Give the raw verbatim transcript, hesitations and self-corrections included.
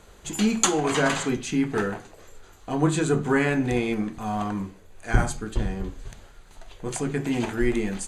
To Equal was actually cheaper, um, which is a brand name um, aspartame. Let's look at the ingredients.